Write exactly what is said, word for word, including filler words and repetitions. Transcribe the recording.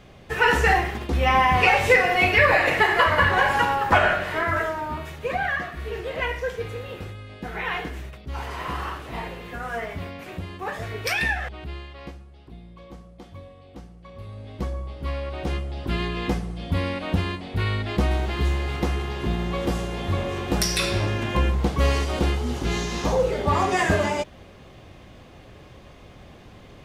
Push it. Yeah. Get you when they do it. Yeah, you gotta push it to me. All right. Ah, very good. Push it. Yeah.